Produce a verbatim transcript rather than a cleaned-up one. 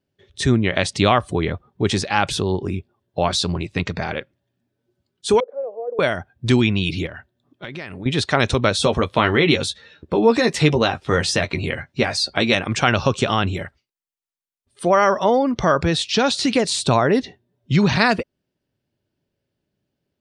tune your S D R for you, which is absolutely awesome when you think about it. So what kind of hardware do we need here? Again, we just kind of talked about software-defined radios, but we're going to table that for a second here. Yes, again, I'm trying to hook you on here. For our own purpose, just to get started, you have